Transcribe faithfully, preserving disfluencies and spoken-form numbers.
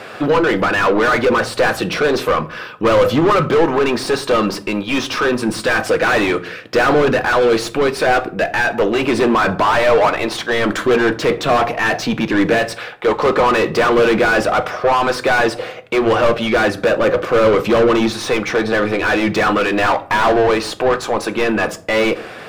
You're wondering by now where I get my stats and trends from. Well, if you want to build winning systems and use trends and stats like I do, download the Alloy Sports app. The, app, the link is in my bio on Instagram, Twitter, TikTok, at T P three bets. Go click on it, download it, guys. I promise, guys, it will help you guys bet like a pro. If y'all want to use the same trends and everything I do, download it now. Alloy Sports, once again, that's A